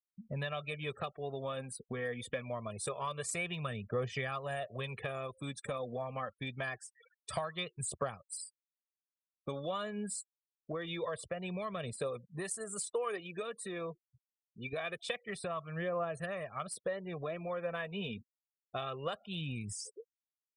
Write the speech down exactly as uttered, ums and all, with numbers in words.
And then I'll give you a couple of the ones where you spend more money. So on the saving money, Grocery Outlet, Winco, Foods Co., Walmart, FoodMax, Target, and Sprouts. The ones where you are spending more money. So if this is a store that you go to, you got to check yourself and realize, hey, I'm spending way more than I need. Uh, Lucky's,